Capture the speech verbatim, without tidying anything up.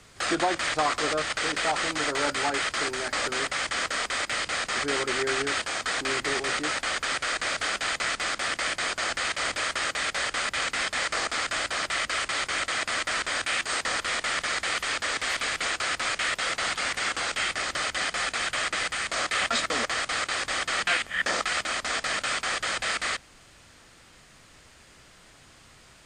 If you'd like to talk with us, please talk into the red light sitting next to me. We'll be able to hear you, communicate with you.